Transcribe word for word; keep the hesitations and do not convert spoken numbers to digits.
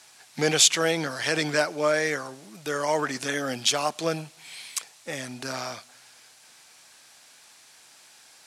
ministering or heading that way, or they're already there in Joplin. And uh,